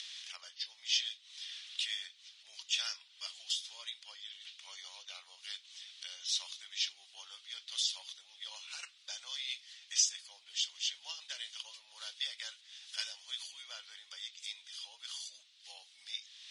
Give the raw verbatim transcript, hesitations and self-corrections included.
توجه میشه که محکم و استوار این پایه ها در واقع ساخته بشه و بالا بیاد تا ساختمون یا هر بنایی استحکام داشته باشه. ما هم در انتخاب مربی اگر قدم های خوبی برداریم و یک انتخاب خوب با